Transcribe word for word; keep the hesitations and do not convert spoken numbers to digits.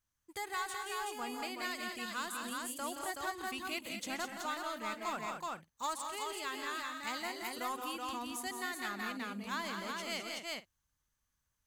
આંતરરાષ્ટ્રીય વનડેના ઇતિહાસની સૌપ્રથમ વિકેટ ઝડપવાનો રેકોર્ડ ઓસ્ટ્રેલિયાના એલન ફ્રોગી થોમ્સનના નામે નોંધાયેલો છે.